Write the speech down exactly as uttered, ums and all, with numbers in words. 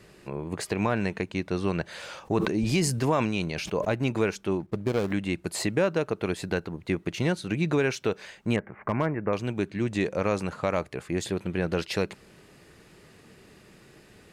в экстремальные какие-то зоны. Вот есть два мнения, что одни говорят, что подбираю людей под себя, да, которые всегда тебе подчиняются, другие говорят, что нет, в команде должны быть люди разных характеров. Если вот, например, даже человек